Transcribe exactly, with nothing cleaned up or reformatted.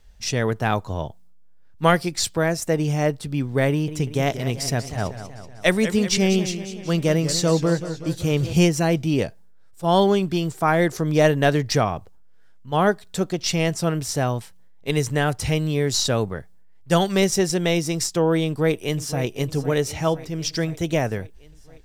share with alcohol. Mark expressed that he had to be ready to get and accept help. Everything changed when getting sober became his idea, following being fired from yet another job. Mark took a chance on himself and is now ten years sober. Don't miss his amazing story and great insight into what has helped him string together